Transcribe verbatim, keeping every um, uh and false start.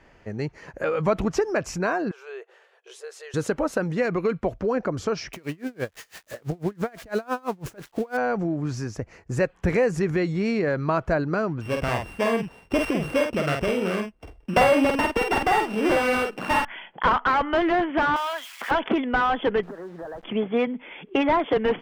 Euh, votre routine matinale, je ne sais pas, ça me vient à brûle pour point comme ça, je suis curieux. Euh, vous vous levez à quelle heure? Vous faites quoi? Vous, vous, vous êtes très éveillé euh, mentalement. Vous êtes en forme. Qu'est-ce que vous faites le matin? Hein? Ben, le matin, d'abord, je prends... En, en me levant, tranquillement, je me dirige vers la cuisine et là, je me